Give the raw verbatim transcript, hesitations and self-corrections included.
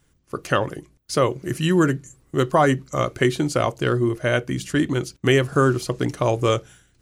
for counting. So if you were to, there are probably uh, patients out there who have had these treatments may have heard of something called the